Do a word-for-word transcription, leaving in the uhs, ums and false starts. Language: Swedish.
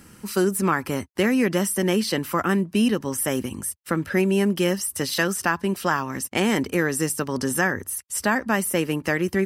Foods Market. They're your destination for unbeatable savings. From premium gifts to show-stopping flowers and irresistible desserts. Start by saving thirty-three